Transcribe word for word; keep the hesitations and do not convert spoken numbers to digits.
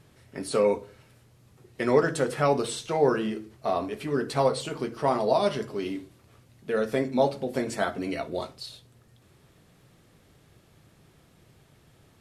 And so in order to tell the story, um, if you were to tell it strictly chronologically, there are th- multiple things happening at once.